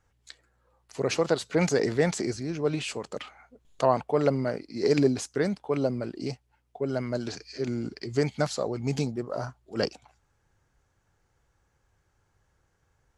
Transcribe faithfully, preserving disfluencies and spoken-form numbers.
For a shorter sprint the events is usually shorter. طبعا كل ما يقل السبرنت كل ما الايه كل ما الايفنت نفسه او الميتنج بيبقى قليل.